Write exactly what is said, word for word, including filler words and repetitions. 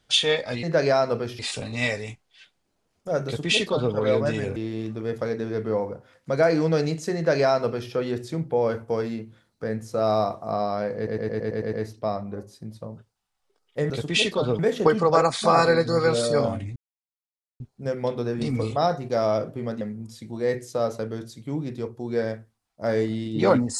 C'è In aiuto italiano per gli stranieri. Guarda, su Capisci questo non cosa ci avevo voglio mai pensato dire? di dover fare delle prove. Magari uno inizia in italiano per sciogliersi un po' e poi pensa a e- e- e- e- espandersi, insomma. E su Capisci questo cosa? invece Puoi tu già provare a fare lavoravi le due nel, versioni. nel mondo Dimmi. dell'informatica, prima di sicurezza, cyber security, oppure Io ho hai... iniziato